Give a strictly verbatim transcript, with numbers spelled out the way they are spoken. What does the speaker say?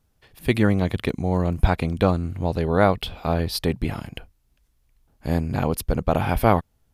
Figuring I could get more unpacking done while they were out, I stayed behind. And now it's been about a half hour.